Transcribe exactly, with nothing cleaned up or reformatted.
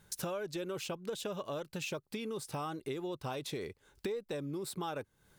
સ્થળ જેનો શબ્દશઃ અર્થ શક્તિનું સ્થાન એવો થાય છે, તે તેમનું સ્મારક